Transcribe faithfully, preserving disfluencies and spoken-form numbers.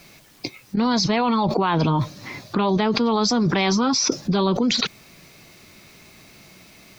No es veu en el quadre, però el deute de les empreses de la construcció